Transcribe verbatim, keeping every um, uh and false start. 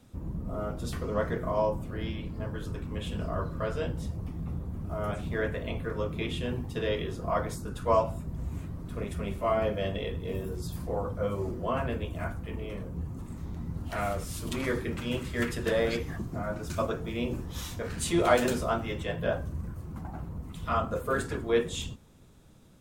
Uh, just for the record, all three members of the commission are present uh, here at the Anchor location. Today is August the twelfth, twenty twenty-five, and it is four oh one in the afternoon. Uh, so we are convened here today, uh, this public meeting. We have two items on the agenda. Um, the first of which